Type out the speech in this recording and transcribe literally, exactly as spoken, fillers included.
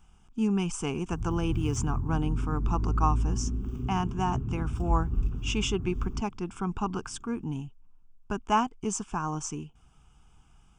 You may say that the lady is not running for a public office, and that, therefore, she should be protected from public scrutiny, but that is a fallacy.